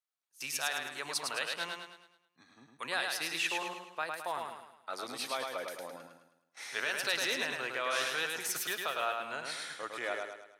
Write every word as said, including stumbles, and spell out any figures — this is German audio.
Sie ist eine, mit ihr muss man rechnen. Mhm. Und ja, ich sehe sie schon weit vorne. Also nicht weit, weit vorne. Wir werden es gleich sehen, Hendrik, aber ich will jetzt nicht zu viel verraten, ne? Okay,